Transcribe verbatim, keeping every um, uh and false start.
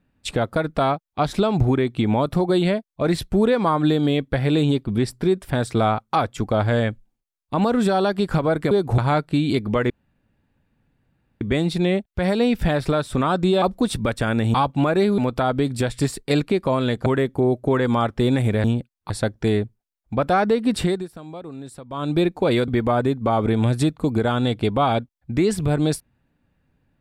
याचिकाकर्ता असलम भूरे की मौत हो गई है और इस पूरे मामले में पहले ही एक विस्तृत फैसला आ चुका है। अमर उजाला की खबर के कहा कि एक बड़े बेंच ने पहले ही फैसला सुना दिया, अब कुछ बचा नहीं। आप मरे हुए मुताबिक जस्टिस एल के कौल ने कोड़े को कोड़े मारते नहीं रह सकते। बता दें कि छह दिसंबर उन्नीस सौ बानवे को अयोध्या विवादित बाबरी मस्जिद को गिराने के बाद देश भर में